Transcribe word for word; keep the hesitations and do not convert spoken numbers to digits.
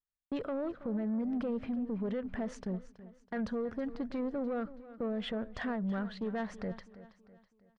The old woman then gave him the wooden pestle, and told him to do the work for a short time while she rested.